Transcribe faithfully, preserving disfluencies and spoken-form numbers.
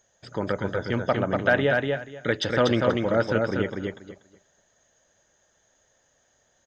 con representación parlamentaria rechazaron incorporarse al proyecto.